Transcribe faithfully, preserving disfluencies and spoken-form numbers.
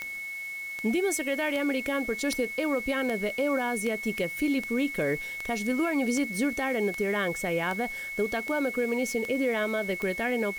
Ndihmë sekretari amerikan për çështjet europiane dhe euroaziatike Philip Ricker ka zhvilluar një vizitë zyrtare në Tiranë kësaj jave dhe u takua me kryeministin Edi Rama dhe kryetarin e